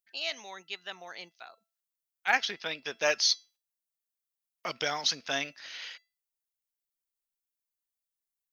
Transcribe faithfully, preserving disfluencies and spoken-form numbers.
pan more and give them more info. I actually think that that's a balancing thing.